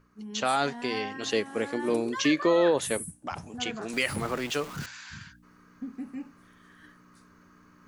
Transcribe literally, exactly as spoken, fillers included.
chat que, no sé, por ejemplo, un chico, o sea, bah, un chico, un viejo, mejor dicho,